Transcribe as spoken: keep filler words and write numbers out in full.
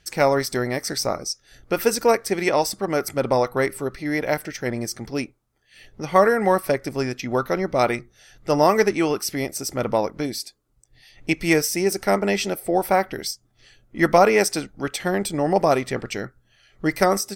calories during exercise, but physical activity also promotes metabolic rate for a period after training is complete. The harder and more effectively that you work on your body, the longer that you will experience this metabolic boost. E P O C is a combination of four factors. Your body has to return to normal body temperature, reconstitute